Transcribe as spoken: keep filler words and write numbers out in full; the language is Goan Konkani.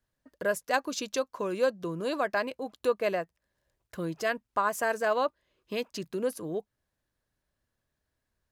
रस्त्याकुशीच्यो खळयो दोनूय वटांनी उक्त्यो केल्यात, थंयच्यान पासार जावप हें चिंतूनच ओग्ग